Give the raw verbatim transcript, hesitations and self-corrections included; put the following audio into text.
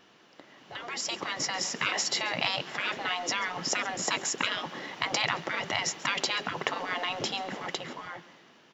Number sequence is S two eight five nine zero seven six L and date of birth is thirtieth October nineteen forty-four.